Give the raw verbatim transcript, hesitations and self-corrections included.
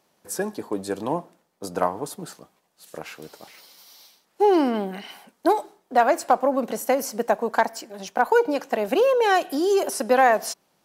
Оценки хоть зерно здравого смысла, спрашивает ваш. Хм, ну, давайте попробуем представить себе такую картину. Значит, проходит некоторое время и собираются